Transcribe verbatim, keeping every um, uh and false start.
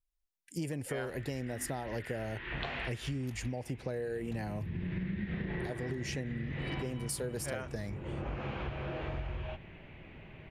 even for yeah. a game that's not like a a huge multiplayer, you know, Evolution games and service type yeah. thing.